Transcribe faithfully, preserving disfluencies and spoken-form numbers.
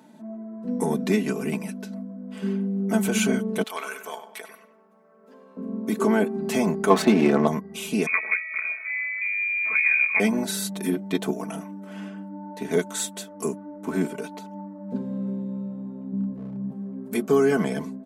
Och det gör inget. Men försök att hålla dig vaken. Vi kommer tänka oss igenom hela längst ut i tårna till högst upp på huvudet. Vi börjar med